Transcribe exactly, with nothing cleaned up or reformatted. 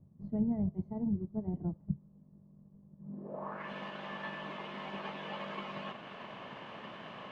Sueño de empezar un grupo de rock.